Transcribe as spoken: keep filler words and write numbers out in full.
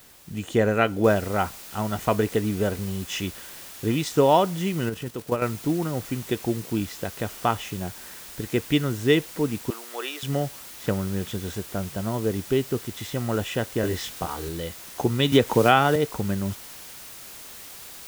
dichiarerà guerra a una fabbrica di vernici. Rivisto oggi, millenovecentoquarantuno, è un film che conquista, che affascina, perché è pieno zeppo di quell'umorismo, siamo nel millenovecentosettantanove, ripeto, che ci siamo lasciati alle spalle. Commedia corale come non